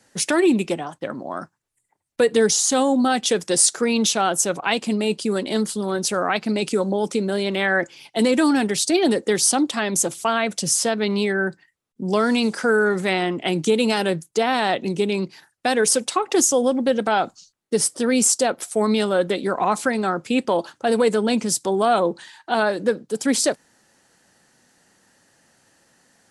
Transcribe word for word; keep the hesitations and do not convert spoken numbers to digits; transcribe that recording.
We're starting to get out there more. But there's so much of the screenshots of I can make you an influencer, or I can make you a multimillionaire. And they don't understand that there's sometimes a five to seven year learning curve and, and getting out of debt and getting better. So talk to us a little bit about this three-step formula that you're offering our people. By the way, the link is below. Uh, the, the three-step